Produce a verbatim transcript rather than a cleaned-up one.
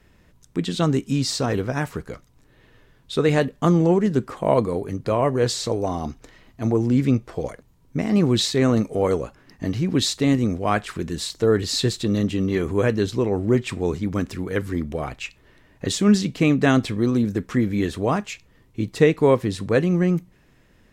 which is on the east side of Africa. So they had unloaded the cargo in Dar es Salaam and were leaving port. Manny was sailing oiler, and he was standing watch with his third assistant engineer, who had this little ritual he went through every watch. As soon as he came down to relieve the previous watch, he'd take off his wedding ring,